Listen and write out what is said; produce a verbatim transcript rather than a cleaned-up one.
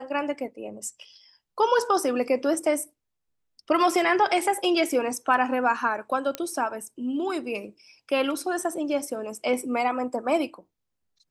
grande que tienes. ¿Cómo es posible que tú estés promocionando esas inyecciones para rebajar cuando tú sabes muy bien que el uso de esas inyecciones es meramente médico?